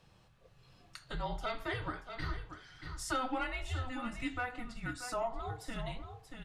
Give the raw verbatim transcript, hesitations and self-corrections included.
an all-time favorite. So what I need you to do is get back into your sawmill tuning.